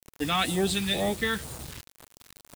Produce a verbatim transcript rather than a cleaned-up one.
You're not using the anchor?